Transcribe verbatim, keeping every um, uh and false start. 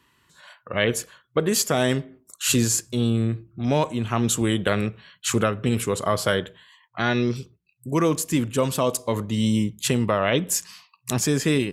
right? But this time she's in more in harm's way than she would have been if she was outside. And good old Steve jumps out of the chamber, right? And says, hey,